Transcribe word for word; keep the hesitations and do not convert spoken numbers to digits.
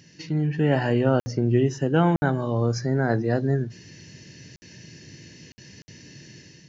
بشینیم توی حیاط اینجوری صدامون هم آقا حسین رو اذیت نمی‌کنه.